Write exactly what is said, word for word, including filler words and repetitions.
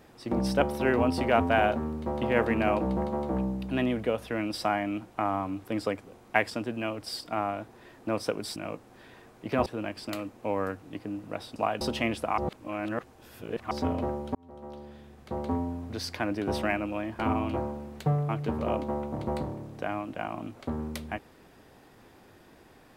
So you can step through, once you got that, you hear every note, and then you would go through and assign um, things like accented notes, uh, notes that would note. You can also do the next note, or you can rest and slide. So change the octave. So just kind of do this randomly. Down, octave up, down, down.